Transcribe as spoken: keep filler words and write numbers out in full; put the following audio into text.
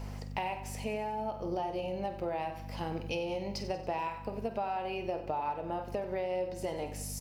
Exhale, letting the breath come into the back of the body, the bottom of the ribs, and expand.